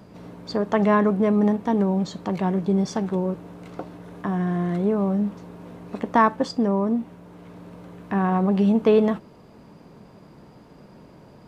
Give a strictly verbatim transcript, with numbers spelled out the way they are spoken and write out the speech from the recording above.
So, Tagalog naman ng tanong, so Tagalog din ang sagot. Ah, uh, yun. Pagkatapos nun, uh, maghihintay na